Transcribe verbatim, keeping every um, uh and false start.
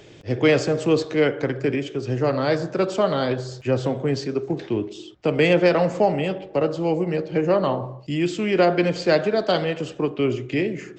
reconhecendo suas características regionais e tradicionais, já são conhecidas por todos. Também haverá um fomento para desenvolvimento regional, e isso irá beneficiar diretamente os produtores de queijo,